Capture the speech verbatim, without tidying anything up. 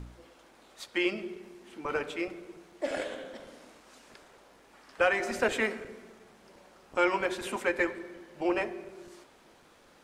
spini și mărăcini, dar există și în lume și suflete bune,